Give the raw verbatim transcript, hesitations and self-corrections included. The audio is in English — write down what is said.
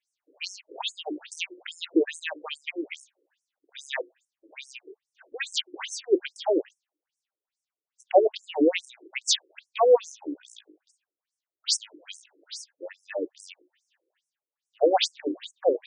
Source, source, source, source, source, source, source, source, source,